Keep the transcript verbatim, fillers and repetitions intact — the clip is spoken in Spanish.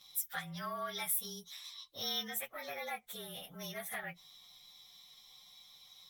español, así. Eh, no sé cuál era la que me ibas a recomendar.